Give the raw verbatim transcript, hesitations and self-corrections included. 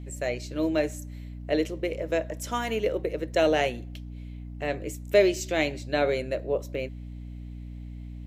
sensation, almost a little bit of a, a tiny little bit of a dull ache. Um, it's very strange knowing that what's been